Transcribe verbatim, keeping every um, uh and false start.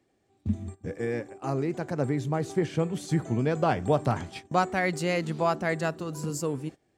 É, a lei está cada vez mais fechando o círculo, né, Dai? Boa tarde. Boa tarde, Ed. Boa tarde a todos os ouvintes.